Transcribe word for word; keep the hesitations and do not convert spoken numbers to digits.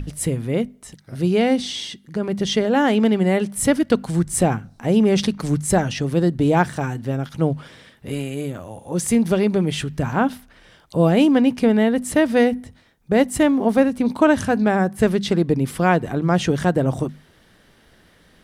צוות, ויש גם את השאלה, האם אני מנהל צוות או קבוצה? האם יש לי קבוצה שעובדת ביחד, ואנחנו אה, עושים דברים במשותף, או האם אני כמנהלת צוות, בעצם עובדת עם כל אחד מהצוות שלי בנפרד, על משהו אחד, על החוד.